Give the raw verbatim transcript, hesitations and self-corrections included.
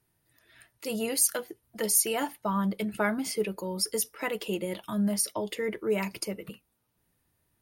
The use of the C F bond in pharmaceuticals is predicated on this altered reactivity.